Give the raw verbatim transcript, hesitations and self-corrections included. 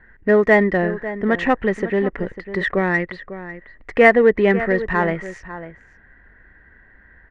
Mildendo, the metropolis of Lilliput, described, together with the Emperor's palace.